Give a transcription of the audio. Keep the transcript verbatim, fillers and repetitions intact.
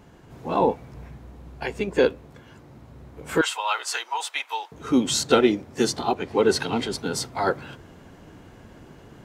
Well, I think that, first of all, I would say most people who study this topic, what is consciousness, are